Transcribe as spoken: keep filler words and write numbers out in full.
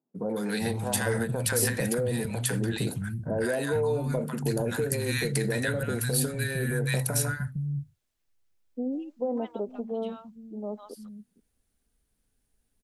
Bueno, Bueno, y hay ajá, hay muchas, hay muchas muchas series series también, también, muchas muchas películas. películas. ¿Hay ¿Hay algo en algo en particular particular que, que que, te que te llame la llame la atención atención de, de de, de esta esta saga? saga? Sí, bueno, creo que yo no sé.